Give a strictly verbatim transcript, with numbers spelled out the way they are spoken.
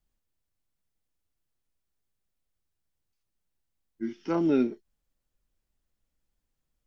일단은